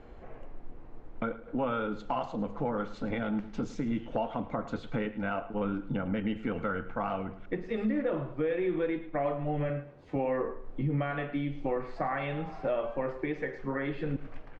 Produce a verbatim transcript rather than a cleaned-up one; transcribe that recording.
was awesome, of course, and to see Qualcomm participate in that was, you know, made me feel very proud. It's indeed a very, very proud moment for humanity, for science, uh, for space exploration.